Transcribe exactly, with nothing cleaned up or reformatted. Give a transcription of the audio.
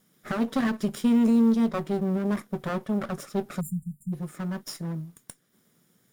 Heute hat die Kiellinie dagegen nur noch Bedeutung als repräsentative Formation.